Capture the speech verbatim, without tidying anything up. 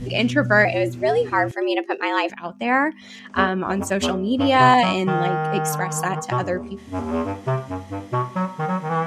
Introvert, it was really hard for me to put my life out there um, on social media and like express that to other people.